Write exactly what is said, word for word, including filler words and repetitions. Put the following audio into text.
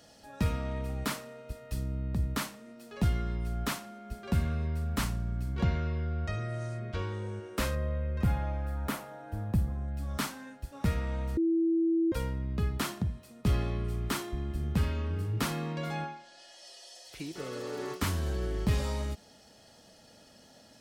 People.